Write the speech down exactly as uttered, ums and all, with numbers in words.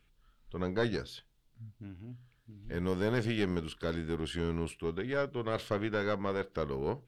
τον αγκάγιασε. Mm-hmm. Mm-hmm. Ενώ δεν έφυγε με τους καλύτερους Ιωνούς τότε για τον ΑΒΓΔ λόγο.